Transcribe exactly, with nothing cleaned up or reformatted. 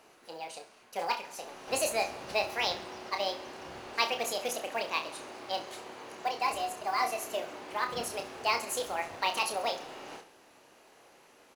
in the ocean to an electrical signal. And this is the, the frame of a high-frequency acoustic recording package. And what it does is, it allows us to drop the instrument down to the seafloor by attaching a weight.